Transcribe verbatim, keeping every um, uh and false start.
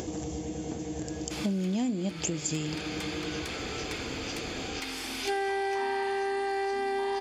У меня нет друзей.